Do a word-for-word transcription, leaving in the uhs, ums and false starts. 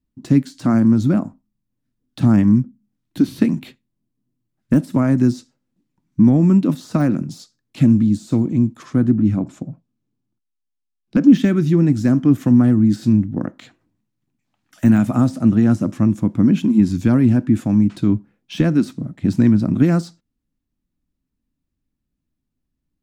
takes time as well. Time to think. That's why this moment of silence can be so incredibly helpful. Let me share with you an example from my recent work. And I've asked Andreas upfront for permission. He is very happy for me to share this work. His name is Andreas.